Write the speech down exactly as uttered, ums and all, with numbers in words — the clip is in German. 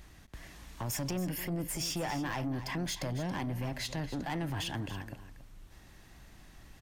Außerdem befindet sich hier eine eigene Tankstelle, eine Werkstatt und eine Waschanlage.